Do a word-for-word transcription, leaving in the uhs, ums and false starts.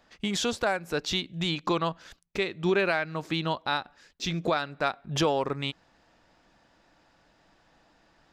In sostanza ci dicono che dureranno fino a cinquanta giorni.